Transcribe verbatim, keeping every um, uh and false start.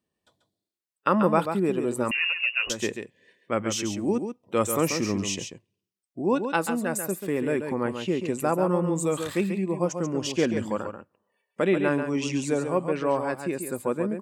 اما وقتی بره به زمان گذشته و بشه وود، داستان شروع میشه. وود از اون دسته فعلای کمکیه که زبان آموزا خیلی باهاش به مشکل میخورن، ولی لنگویج یوزرها به راحتی استفاده میکنن